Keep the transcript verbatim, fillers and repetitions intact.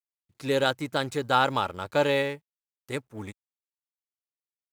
इतले रातीं तांचें दार मारनाका रे. ते पुलिस